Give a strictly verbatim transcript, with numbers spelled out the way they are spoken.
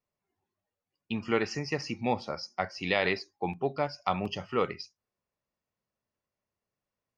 Inflorescencias cimosas, axilares, con pocas a muchas flores.